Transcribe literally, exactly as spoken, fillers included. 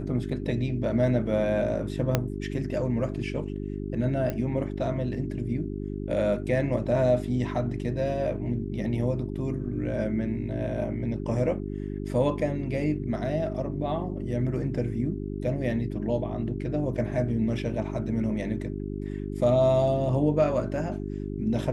انت مشكلتك دي بامانه ب- شبه مشكلتي اول ما رحت الشغل. ان انا يوم ما رحت اعمل انترفيو، كان وقتها في حد كده م- يعني هو دكتور آه، من آه، من القاهره. فهو كان جايب معاه اربعه يعملوا انترفيو، كانوا يعني طلاب عنده كده، هو كان حابب انه يشغل حد منهم يعني كده. فهو بقى وقتها دخل